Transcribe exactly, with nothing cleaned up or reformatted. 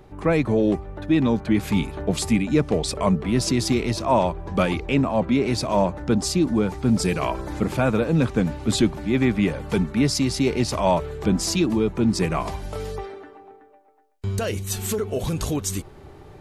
Craig Hall twee nul twee vier of stuur die e-pos aan b c c s a by n a b s a punt co punt z a. Vir verdere inligting besoek w w w punt b c c s a punt co punt z a. Tyd vir oggendgodsdienst.